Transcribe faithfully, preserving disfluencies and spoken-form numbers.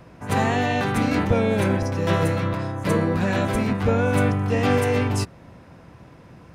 Happy birthday, oh happy birthday.